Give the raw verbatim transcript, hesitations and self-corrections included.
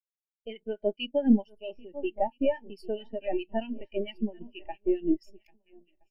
El prototipo demostró su eficacia y solo se realizaron pequeñas modificaciones.